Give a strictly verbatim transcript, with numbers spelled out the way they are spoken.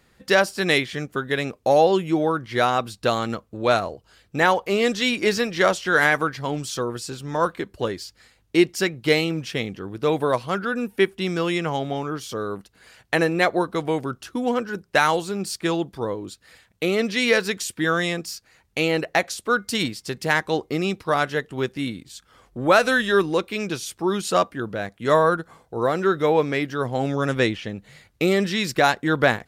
destination for getting all your jobs done well. Now, Angie isn't just your average home services marketplace. It's a game changer with over one hundred fifty million homeowners served and a network of over two hundred thousand skilled pros. Angie has experience and expertise to tackle any project with ease. Whether you're looking to spruce up your backyard or undergo a major home renovation, Angie's got your back.